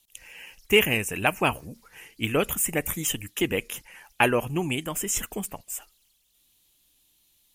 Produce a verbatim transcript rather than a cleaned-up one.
Thérèse Lavoie-Roux est l'autre sénatrice du Québec alors nommée dans ces circonstances.